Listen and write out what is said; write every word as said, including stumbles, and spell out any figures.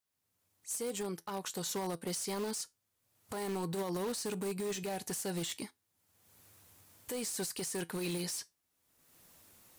Sėdžiu ant aukšto suolo prie sienos, paėmiau du alaus ir baigiu išgerti saviškį. Tai suskis ir kvailys.